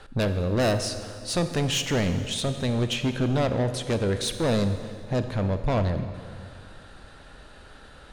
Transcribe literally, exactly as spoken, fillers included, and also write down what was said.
Nevertheless, something strange, something which he could not altogether explain, had come upon him.